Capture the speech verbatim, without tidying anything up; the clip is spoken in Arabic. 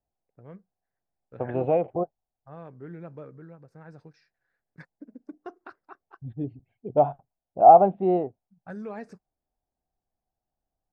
تمام. طب ده فحلو. زي الفل. اه بيقول له لا بقى- بيقول له لا بس انا عايز اخش. راح عمل فيه ايه؟ قال له عايز تخش؟